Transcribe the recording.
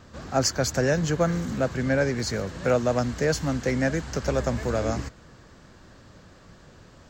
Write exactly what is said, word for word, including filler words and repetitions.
Els castellans juguen la primera divisió, però el davanter es manté inèdit tota la temporada.